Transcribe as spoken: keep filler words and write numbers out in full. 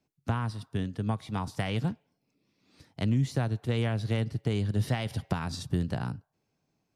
basispunten maximaal stijgen. En nu staat de tweejaarsrente tegen de vijftig basispunten aan.